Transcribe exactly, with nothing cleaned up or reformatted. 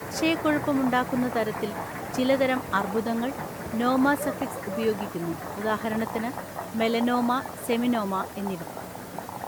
ആശയക്കുഴപ്പമുണ്ടാക്കുന്ന തരത്തിൽ ചിലതരം അർബുദങ്ങൾ നോമ സഫിക്സ് ഉപയോഗിക്കുന്നു, ഉദാഹരണത്തിന് മെലനോമ, സെമിനോമ എന്നിവ.